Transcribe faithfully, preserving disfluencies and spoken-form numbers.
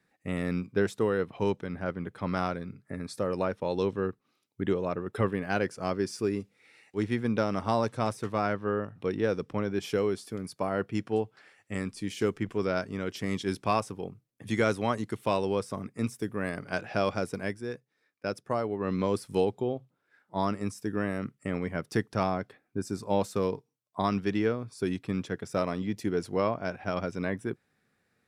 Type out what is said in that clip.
and their story of hope and having to come out and, and start a life all over. We do a lot of recovering addicts, obviously. We've even done a Holocaust survivor. But yeah, the point of this show is to inspire people and to show people that, you know, change is possible. If you guys want, you could follow us on Instagram at Hell Has an Exit. That's probably where we're most vocal on Instagram. And we have TikTok. This is also on video, so you can check us out on YouTube as well at Hell Has an Exit.